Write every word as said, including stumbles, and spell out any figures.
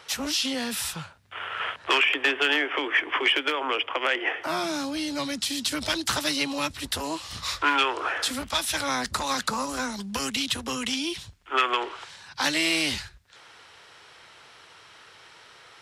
Bonjour J F. Non, je suis désolé, il faut, faut que je dorme, je travaille. Ah oui, non mais tu, tu veux pas me travailler moi plutôt? Non. Tu veux pas faire un corps à corps, un body to body? Non, non. Allez.